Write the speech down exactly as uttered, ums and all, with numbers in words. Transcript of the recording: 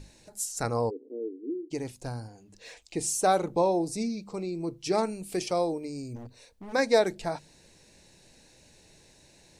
سنایی گرفتند که سربازی کنیم و جان فشانیم، مگر که